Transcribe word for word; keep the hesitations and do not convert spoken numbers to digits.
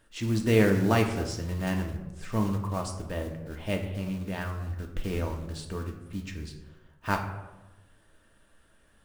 She was there, lifeless and inanimate, thrown across the bed, her head hanging down and her pale and distorted features half